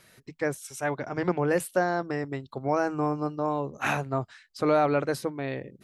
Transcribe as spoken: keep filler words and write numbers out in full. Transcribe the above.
Críticas, o sea, a mí me molesta, me, me incomoda, no, no, no, ah, no, solo de hablar de eso me,